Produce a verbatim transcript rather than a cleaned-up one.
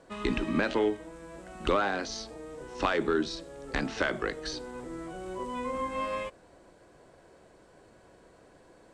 into metal, glass, fibers, and fabrics.